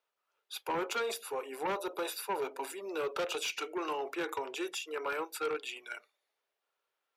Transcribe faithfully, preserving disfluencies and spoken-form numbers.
Społeczeństwo i władze państwowe powinny otaczać szczególną opieką dzieci nie mające rodziny